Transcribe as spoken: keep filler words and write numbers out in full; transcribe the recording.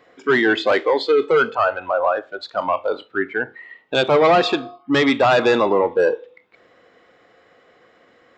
three-year cycle, so the third time in my life it's come up as a preacher. And I thought, well, I should maybe dive in a little bit.